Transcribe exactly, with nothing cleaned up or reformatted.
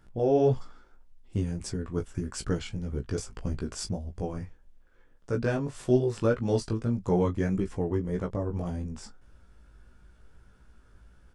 "Oh," he answered with the expression of a disappointed small boy. "The damn fools let most of them go again before we made up our minds."